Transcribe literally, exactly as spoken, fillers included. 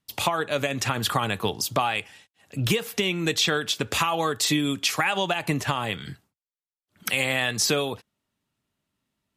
part of End Times Chronicles by gifting the church the power to travel back in time. And so